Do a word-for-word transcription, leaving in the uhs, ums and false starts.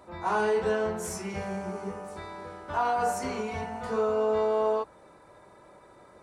I don't see it, I see it cold.